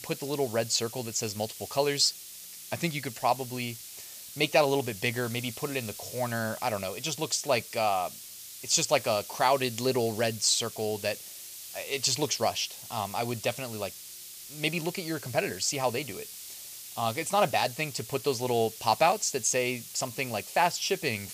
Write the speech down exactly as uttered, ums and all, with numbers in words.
put the little red circle that says multiple colors. I think you could probably make that a little bit bigger, maybe put it in the corner. I don't know. It just looks like, uh, it's just like a crowded little red circle that it just looks rushed. Um, I would definitely like, maybe look at your competitors, see how they do it. Uh, it's not a bad thing to put those little pop-outs that say something like fast shipping,